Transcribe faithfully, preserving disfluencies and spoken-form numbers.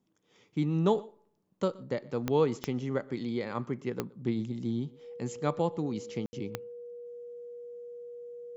He noted that the world is changing rapidly and unpredictably and Singapore too is changing